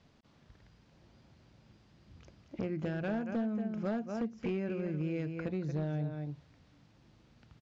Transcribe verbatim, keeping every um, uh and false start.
эльдорадо двадцать первый век, рязань.